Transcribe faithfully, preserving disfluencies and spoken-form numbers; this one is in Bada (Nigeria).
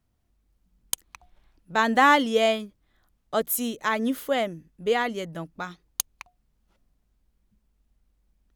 Banda aliɛ ɔti anyifuɛm bealiɛ dɔnkpa.